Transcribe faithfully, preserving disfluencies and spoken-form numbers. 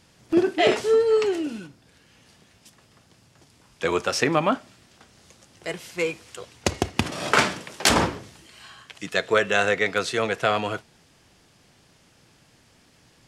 ¿Te gusta así, mamá? Perfecto. ¿Y te acuerdas de qué canción estábamos escuchando?